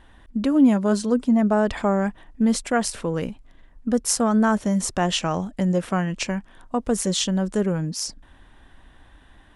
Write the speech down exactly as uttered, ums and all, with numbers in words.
Dunya was looking about her mistrustfully, but saw nothing special in the furniture or position of the rooms.